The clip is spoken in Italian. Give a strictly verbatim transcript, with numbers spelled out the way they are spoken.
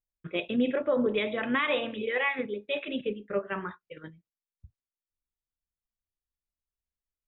e mi propongo di aggiornare e migliorare le tecniche di programmazione.